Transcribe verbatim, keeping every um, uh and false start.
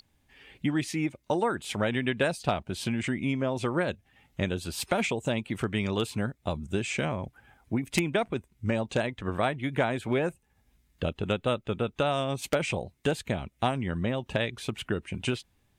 You receive alerts right on your desktop as soon as your emails are read. And as a special thank you for being a listener of this show, we've teamed up with MailTag to provide you guys with da da da da da da da special discount on your MailTag subscription. Just